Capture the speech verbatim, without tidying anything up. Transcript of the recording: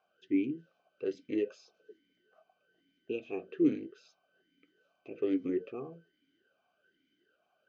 three, that's x plus of two x divided by twelve